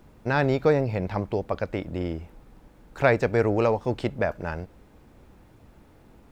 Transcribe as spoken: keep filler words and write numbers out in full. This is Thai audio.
หน้านี้ก็ยังเห็นทำตัวปกติดีใครจะไปรู้แล้วว่าเขาคิดแบบนั้น